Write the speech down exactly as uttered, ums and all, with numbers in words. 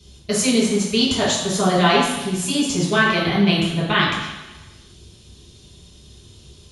As soon as his feet touched the solid ice, he seized his wagon and made for the bank.